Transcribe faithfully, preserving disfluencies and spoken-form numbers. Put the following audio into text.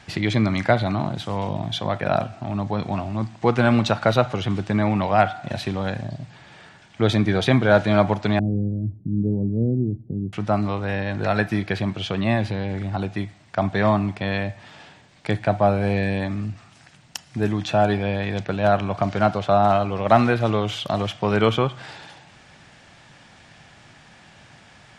Siguió siendo mi casa, ¿no? Eso, eso va a quedar. Uno puede, bueno, uno puede tener muchas casas, pero siempre tiene un hogar, y así lo he, lo he sentido siempre. He tenido la oportunidad de, de volver y estoy disfrutando de, del Athletic que siempre soñé, ese Athletic campeón que, que es capaz de, de luchar y de, y de pelear los campeonatos a los grandes, a los, a los poderosos.